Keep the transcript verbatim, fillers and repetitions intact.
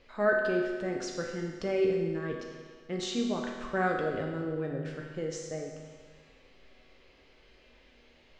Heart gave thanks for him day and night, and she walked proudly among women for his sake.